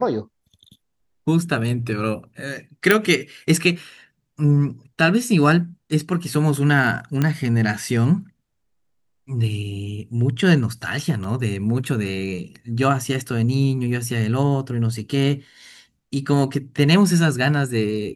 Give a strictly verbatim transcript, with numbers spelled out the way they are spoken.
rollo. Justamente, bro. Eh, creo que es que mm, tal vez igual es porque somos una, una generación de mucho de nostalgia, ¿no? De mucho de yo hacía esto de niño, yo hacía el otro y no sé qué. Y como que tenemos esas ganas de